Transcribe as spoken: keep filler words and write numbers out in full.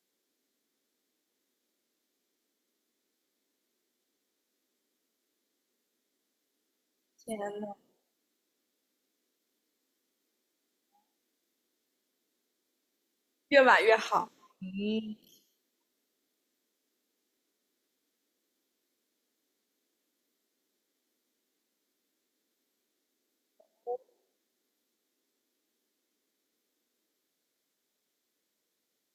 天呐，越晚越好。嗯，